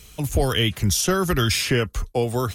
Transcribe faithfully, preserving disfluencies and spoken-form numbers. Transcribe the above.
for a conservatorship over